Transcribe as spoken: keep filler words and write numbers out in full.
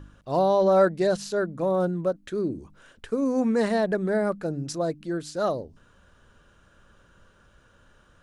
All our guests are gone but two, two mad Americans like yourself.